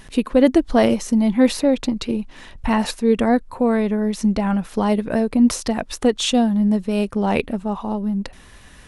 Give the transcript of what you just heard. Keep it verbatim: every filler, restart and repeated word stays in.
She quitted the place, and in her certainty passed through dark corridors and down a flight of oaken steps that shone in the vague light of a hall window.